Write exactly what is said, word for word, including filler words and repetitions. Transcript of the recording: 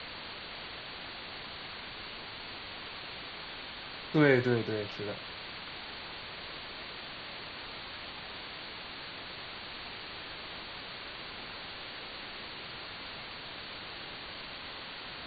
对对对，是的。